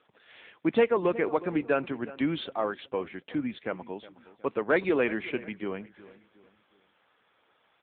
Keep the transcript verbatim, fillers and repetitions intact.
We take a look at what can be done to reduce our exposure to these chemicals, what the regulators should be doing,